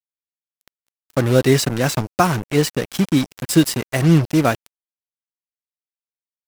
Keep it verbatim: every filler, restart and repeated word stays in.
Og noget af det, som jeg som barn elskede at kigge i fra tid til anden, det var